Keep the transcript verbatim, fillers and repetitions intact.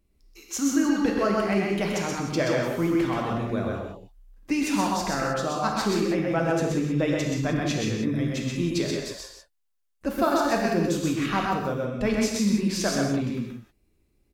It's a little bit like a get-out-of-jail-free card, if you will. These heart scarabs are actually a relatively late invention in ancient Egypt. The first evidence we have of them dates to the seventeenth